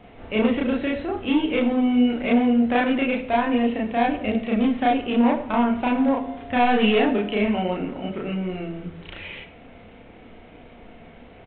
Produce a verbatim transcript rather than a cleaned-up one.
en ese proceso y es un, es un trámite que está a nivel central entre MinSal y M O P avanzando cada día porque es un, un, un